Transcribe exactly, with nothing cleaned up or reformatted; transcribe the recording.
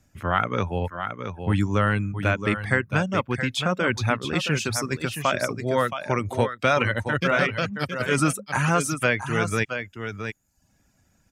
rabbit hole, rabbit hole, where you learn where that you learn they paired that men up with each other to have relationships so they could fight at war, quote unquote, better, right? There's this aspect where like